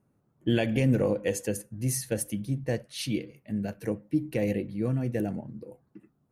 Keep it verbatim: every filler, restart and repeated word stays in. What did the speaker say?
La genro estas disvastigita ĉie en la tropikaj regionoj de la mondo.